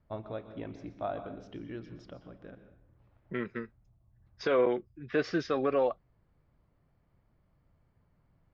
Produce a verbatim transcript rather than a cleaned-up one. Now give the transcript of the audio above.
punk like the M C five and the Stooges and stuff like that. Hmm. So this is a little